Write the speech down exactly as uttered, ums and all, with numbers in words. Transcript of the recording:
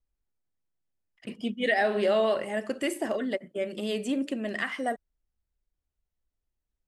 كبير قوي، اه. يعني انا كنت لسه هقول لك، يعني هي دي يمكن من احلى.